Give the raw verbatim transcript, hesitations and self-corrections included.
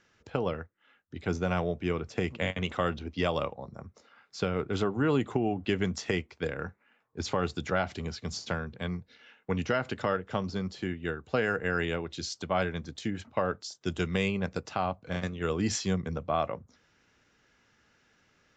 pillar, because then I won't be able to take any cards with yellow on them. So there's a really cool give and take there as far as the drafting is concerned. And when you draft a card, it comes into your player area, which is divided into two parts, the domain at the top and your Elysium in the bottom.